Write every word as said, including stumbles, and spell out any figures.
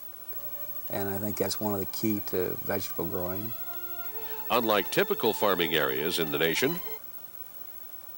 And I think that's one of the key to vegetable growing. Unlike typical farming areas in the nation,